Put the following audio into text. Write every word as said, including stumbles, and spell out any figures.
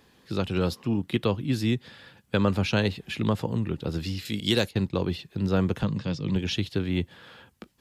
gesagt hätte, das du, geht doch easy, wäre man wahrscheinlich schlimmer verunglückt. Also wie, wie jeder kennt, glaube ich, in seinem Bekanntenkreis irgendeine Geschichte, wie